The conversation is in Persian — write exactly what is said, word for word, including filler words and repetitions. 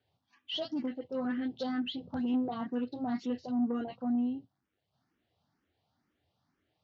شاید این دفعه دور هم جمع شیم پای این مرد رو تو مجلسمون وا نکنی؟